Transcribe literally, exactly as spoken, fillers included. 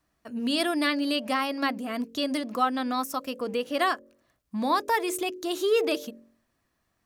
मेरो नानीले गायनमा ध्यान केन्द्रित गर्न नसकेको देखेर म त रिसले केही देखिनँ।